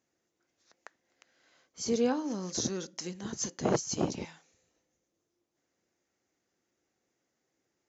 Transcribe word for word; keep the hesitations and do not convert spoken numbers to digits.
сериал алжир двенадцатая серия